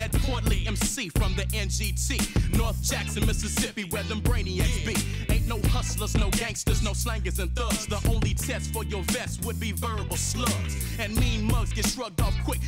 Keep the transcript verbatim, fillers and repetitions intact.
Ed Portly, M C from the N G T, North Jackson, Mississippi, where them brainiacs be. Ain't no hustlers, no gangsters, no slangers and thugs. The only test for your vest would be verbal slugs, and mean mugs get shrugged off quick